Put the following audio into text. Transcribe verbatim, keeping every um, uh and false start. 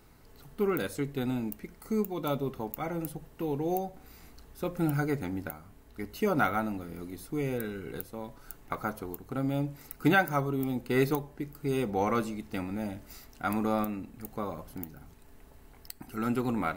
속도를 냈을 때는 피크보다도 더 빠른 속도로 서핑을 하게 됩니다. 튀어나가는 거예요. 여기 스웰에서 바깥쪽으로. 그러면 그냥 가버리면 계속 피크에 멀어지기 때문에 아무런 효과가 없습니다. 결론적으로 말하면